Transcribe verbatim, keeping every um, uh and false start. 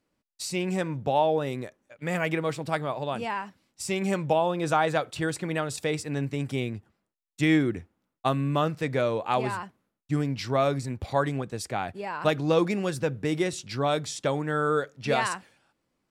seeing him bawling. Man, I get emotional talking about it. Hold on. Yeah. Seeing him bawling his eyes out, tears coming down his face, and then thinking, dude, a month ago, I yeah. was doing drugs and partying with this guy. Yeah. Like, Logan was the biggest drug stoner, just... Yeah.